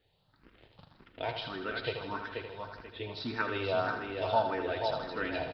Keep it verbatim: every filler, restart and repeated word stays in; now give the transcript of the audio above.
Actually, let's take a look. Take a look. So you can see how the, uh, the hallway lights up. Very nice.